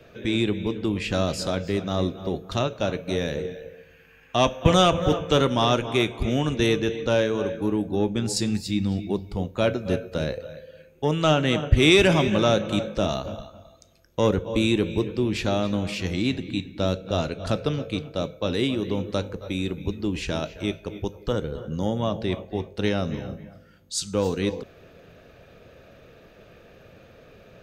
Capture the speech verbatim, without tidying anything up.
पीर बुद्धू शाह साडे नाल धोखा कर गया है, अपना पुत्र मार के खून दे दिता है और गुरु गोबिंद सिंह जी नूं उत्थों कढ़ दिता है। उन्होंने फिर हमला किया और पीर बुद्धू शाह नूं शहीद किया, घर खत्म किया। भले ही उदों तक पीर बुद्धू शाह एक पुत्र नौवां ते पोतरियां नूं सडौरे